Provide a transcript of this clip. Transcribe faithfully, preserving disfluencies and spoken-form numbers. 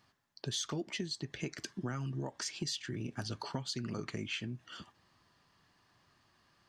The sculptures depict Round Rock's history as a crossing location